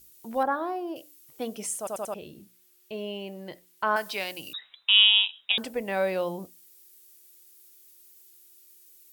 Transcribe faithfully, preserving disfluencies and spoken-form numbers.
what I think is so, so key in our journey, entrepreneurial